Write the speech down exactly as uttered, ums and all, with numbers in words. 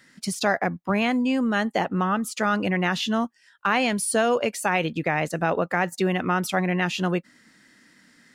to start a brand new month at Mom Strong International. I am so excited, you guys, about what God's doing at Mom Strong International. We